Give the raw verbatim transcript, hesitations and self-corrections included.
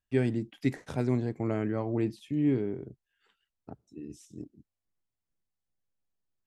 il est tout écrasé, on dirait qu'on l'a, lui a roulé dessus. euh, ah, c'est- c'est-